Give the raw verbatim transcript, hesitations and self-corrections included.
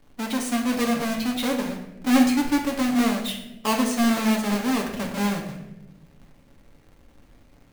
We're just simply getting to know each other. And when two people don't match, all the ceremonies in the world can't matter.